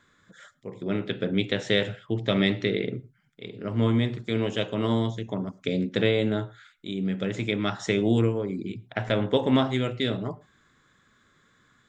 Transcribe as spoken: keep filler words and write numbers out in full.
porque bueno, te permite hacer justamente eh, los movimientos que uno ya conoce, con los que entrena, y me parece que es más seguro y hasta un poco más divertido, ¿no?